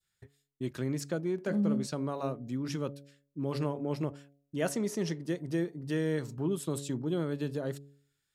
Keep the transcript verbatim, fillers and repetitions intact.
je klinická dieta, mm-hmm. ktorá by sa mala využívať možno, možno ja si myslím, že kde, kde, kde v budúcnosti budeme vedieť aj v